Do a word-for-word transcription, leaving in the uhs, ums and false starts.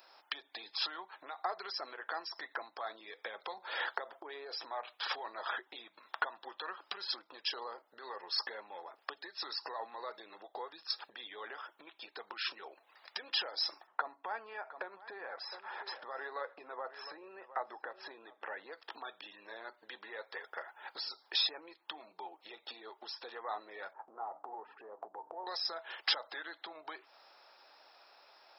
петицию на адрес американської компанії Apple, каб у її смартфонах і комп'ютерах присутнічала білоруська мова. Петицію склав молодий науковець, біолог Нікіта Бишньов. Тим часом компанія эм тэ эс створила інноваційний адукаційний проєкт «Мобільна бібліотека». З семи тумбів, які усталювані на площі Якуба Колоса, чотири тумби